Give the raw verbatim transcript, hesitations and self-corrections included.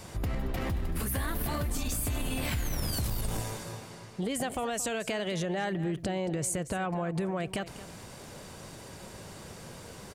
Vos infos d'ici. Les informations locales régionales, bulletin de sept heures moins deux moins quatre.